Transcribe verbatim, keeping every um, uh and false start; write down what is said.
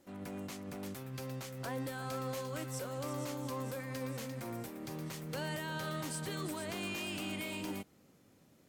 I know it's over, but I'm still waiting.